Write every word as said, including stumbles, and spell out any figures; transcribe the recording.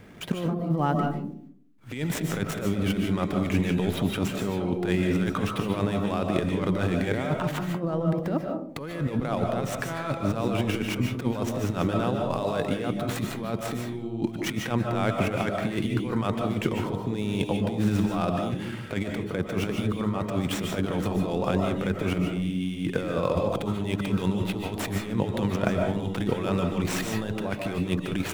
rekonštruovanej vlády. Viem si predstaviť, že by Matovič nebol súčasťou tej zrekonštruovanej vlády Eduarda Hegera. A fungovalo by to? To je dobrá otázka, záleží, že čo by to vlastne znamenalo, ale ja tú situáciu čítam tak, že ak je Igor Matovič ochotný odísť z vlády, tak je to preto, že Igor Matovič sa tak rozhodol a nie preto, že by ho k tomu niekto donútil, hoci viem o tom, že aj vo vnútri Oľano boli silné tlaky od niektorých